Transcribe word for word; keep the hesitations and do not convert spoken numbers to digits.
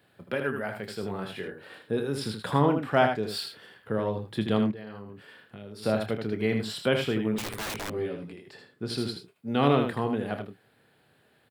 better graphics than last year. This is common practice, Carl, to dumb down uh, this aspect of the game, especially when it's right out of the gate. This is not uncommon. It happens